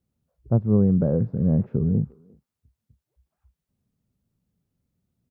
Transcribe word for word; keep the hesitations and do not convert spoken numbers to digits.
That's really embarrassing, actually.